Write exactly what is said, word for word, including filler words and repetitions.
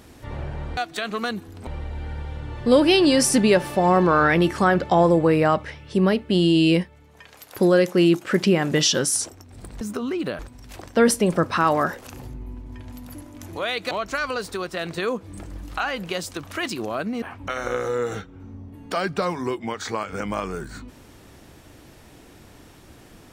Up, gentlemen. Logain used to be a farmer and he climbed all the way up. He might be politically pretty ambitious. Is the leader thirsting for power? Wait, more travelers to attend to. I'd guess the pretty one is... Uh, they don't look much like them others.